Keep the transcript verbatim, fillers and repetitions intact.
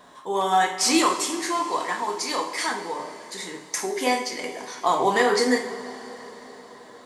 我只有听说过，然后只有看过，就是图片之类的。哦，我没有真的